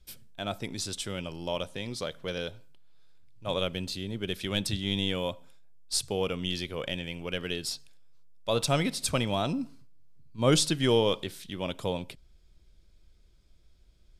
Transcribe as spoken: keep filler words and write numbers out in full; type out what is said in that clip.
and I think this is true in a lot of things, like whether, not that I've been to uni, but if you went to uni or sport or music or anything, whatever it is, by the time you get to twenty-one, most of your, if you want to call them